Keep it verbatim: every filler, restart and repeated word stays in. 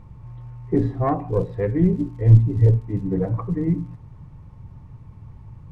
His heart was heavy, and he had been melancholy